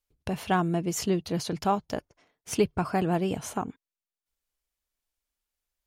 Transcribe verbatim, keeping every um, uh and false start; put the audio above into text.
är framme vid slutresultatet, slippa själva resan.